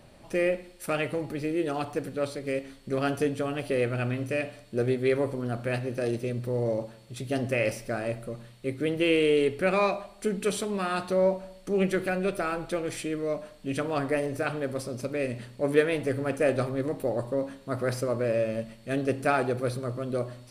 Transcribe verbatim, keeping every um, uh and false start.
fare i compiti di notte piuttosto che durante il giorno, che veramente la vivevo come una perdita di tempo gigantesca, ecco. E quindi però tutto sommato, pur giocando tanto, riuscivo, diciamo, a organizzarmi abbastanza bene. Ovviamente come te dormivo poco, ma questo vabbè è un dettaglio. Poi insomma, quando